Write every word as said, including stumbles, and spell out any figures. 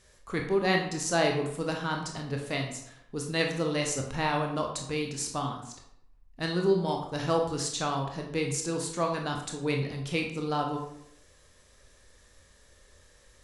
Crippled and disabled for the hunt and defence, was nevertheless a power not to be despised. And little Mock, the helpless child, had been still strong enough to win and keep the love of